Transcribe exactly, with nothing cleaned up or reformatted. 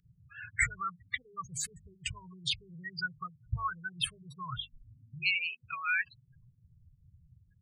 Trevor, I'm coming off a fifteen, twelve minute sprint of Enzo Club. Pride of that is form is nice. Yeah, alright.